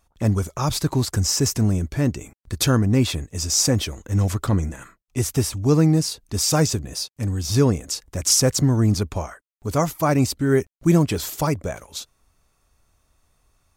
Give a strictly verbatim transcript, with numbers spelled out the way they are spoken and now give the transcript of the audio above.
And with obstacles consistently impending, determination is essential in overcoming them. It's this willingness, decisiveness, and resilience that sets Marines apart. With our fighting spirit, we don't just fight battles.